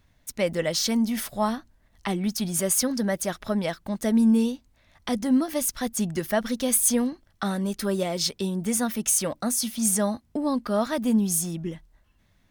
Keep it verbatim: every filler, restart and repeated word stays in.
Aspect de la chaîne du froid, à l'utilisation de matières premières contaminées, à de mauvaises pratiques de fabrication, à un nettoyage et une désinfection insuffisants ou encore à des nuisibles.